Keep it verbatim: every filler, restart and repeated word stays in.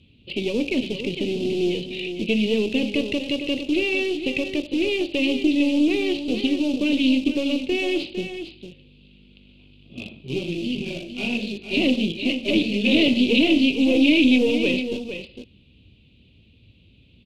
Figyelj, kezdesz kezdeni mondani miért. Perché dicevo cat cat cat cat cat questa, cat cat questa, e ti devo messo, si può quasi per la testa. Una benzina, hezi, hezi, hezi, hezi, hezi, hezi, hezi,